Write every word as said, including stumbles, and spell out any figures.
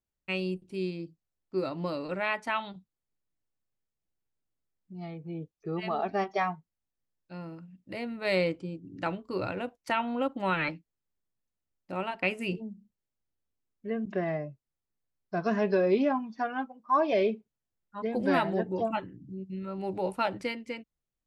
Ngày thì cửa mở ra trong. Ngày thì cửa mở Đêm ra trong. ờ, đêm về thì đóng cửa lớp trong lớp ngoài. Đó là cái gì? Đêm, đêm về. Và có thể gợi ý không, sao nó cũng khó vậy? Nó Đêm cũng là về một lớp bộ trong. phận một bộ phận trên trên